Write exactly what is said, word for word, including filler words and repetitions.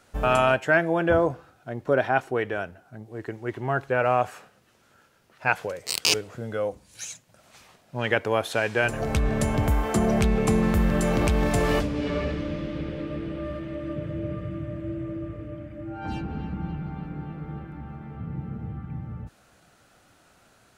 Uh, triangle window, I can put a halfway done. We can, we can mark that off halfway. So we can go, only got the left side done.